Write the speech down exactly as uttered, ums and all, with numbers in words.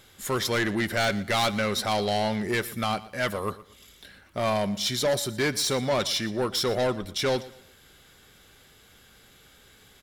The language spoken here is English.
first lady we've had in God knows how long, if not ever. Um, she's also did so much. She worked so hard with the children.